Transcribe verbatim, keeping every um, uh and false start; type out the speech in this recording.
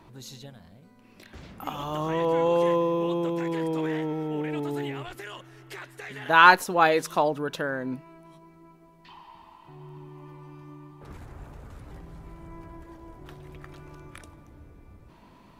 Oh, that's why it's called Return.